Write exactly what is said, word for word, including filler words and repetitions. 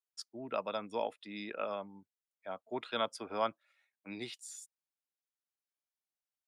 ist gut, aber dann so auf die, ähm, ja, Co-Trainer zu hören und nichts